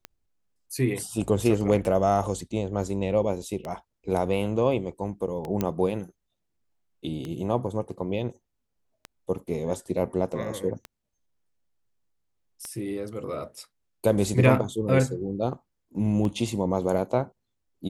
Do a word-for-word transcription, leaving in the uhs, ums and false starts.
Sí, Si consigues un buen exactamente. trabajo, si tienes más dinero, vas a decir, ah, la vendo y me compro una buena. Y, y no, pues no te conviene, porque vas a tirar plata a la basura. Mm, En sí, es verdad. cambio, si te Mira, compras una a de ver, segunda, muchísimo más barata